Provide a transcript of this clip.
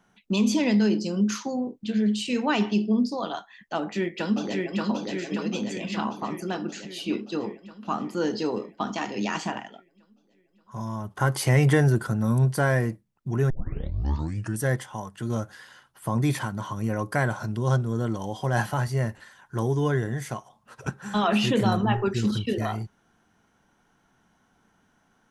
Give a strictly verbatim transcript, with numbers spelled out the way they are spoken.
年轻人都已经出，就是去外地工作了，导致整体的人口的人有点减少，房子卖不出去，就房子就房价就压下来了。哦，他前一阵子可能在五六年一直在炒这个房地产的行业，然后盖了很多很多的楼，后来发现楼多人少，啊，所以是的，卖可能不出就很去了。便宜。